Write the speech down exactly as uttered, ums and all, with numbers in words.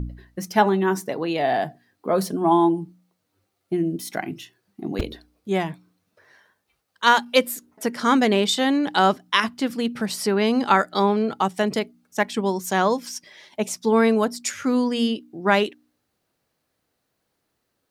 is telling us that we are gross and wrong and strange and weird. Yeah. Uh, it's it's a combination of actively pursuing our own authentic sexual selves, exploring what's truly right